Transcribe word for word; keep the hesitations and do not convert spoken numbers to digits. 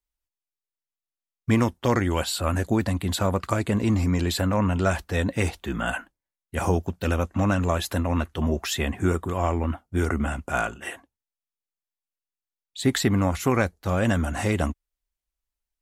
Minut torjuessaan he kuitenkin saavat kaiken inhimillisen onnen lähteen ehtymään ja houkuttelevat monenlaisten onnettomuuksien hyökyaallon vyörymään päälleen. Siksi minua surettaa enemmän heidän